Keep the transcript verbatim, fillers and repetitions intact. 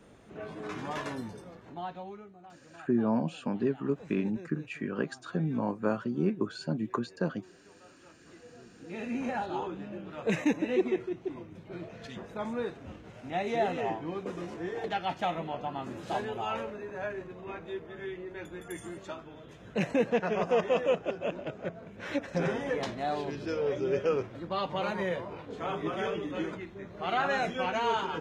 Truands ont développé une culture extrêmement variée au sein du Costa Rica.